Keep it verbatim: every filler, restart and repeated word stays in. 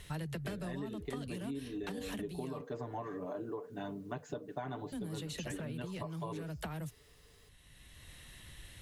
على الدبابة وعلى الطائرة الحربية. كذا مرة قال له احنا المكسب بتاعنا مستمر. الجيش الإسرائيلي أنه جرى التعرف